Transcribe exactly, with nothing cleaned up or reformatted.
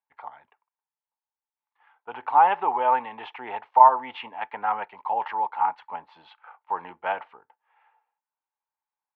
declined. The decline of the whaling industry had far-reaching economic and cultural consequences for New Bedford.